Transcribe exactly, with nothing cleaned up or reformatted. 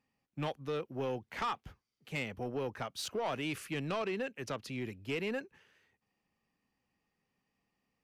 not the World Cup camp or World Cup squad. If you're not in it, it's up to you to get in it.